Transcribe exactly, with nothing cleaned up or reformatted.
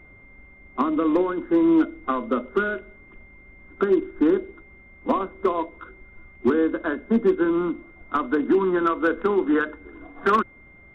on the launching of the first spaceship, Vostok, with a citizen of the Union of the Soviet